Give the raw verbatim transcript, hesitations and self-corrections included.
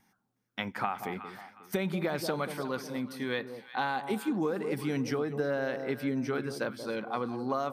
and coffee. Thank you guys so much for listening to it. Uh, if you would, if you enjoyed the, if you enjoyed this episode, I would love